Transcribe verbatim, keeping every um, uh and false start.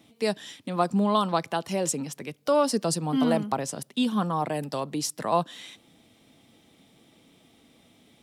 niin vaikka mulla on vaikka täältä Helsingistäkin tosi tosi monta mm. lempparisaista ihanaa rentoa bistroa,